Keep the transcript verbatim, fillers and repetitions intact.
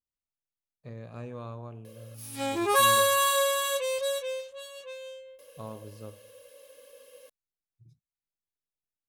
آه ايوه، هو ال- التون ده. اه بالظبط.